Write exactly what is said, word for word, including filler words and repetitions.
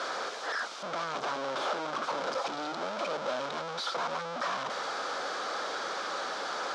davano sul cortile ed ella non stava in casa.